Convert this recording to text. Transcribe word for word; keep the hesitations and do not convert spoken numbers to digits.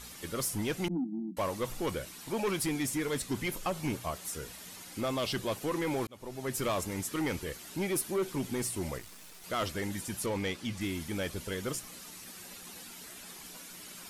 Трейдерс нет минимального порога входа. Вы можете инвестировать, купив одну акцию. На нашей платформе можно пробовать разные инструменты, не рискуя крупной суммой. Каждая инвестиционная идея United Traders